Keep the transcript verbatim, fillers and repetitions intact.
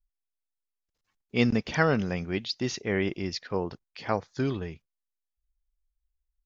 In the Karen language, this area is called Kalthuli.